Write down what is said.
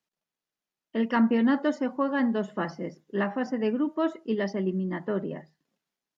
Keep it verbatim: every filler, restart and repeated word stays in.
El campeonato se juega en dos fases: la fase de grupos y las eliminatorias.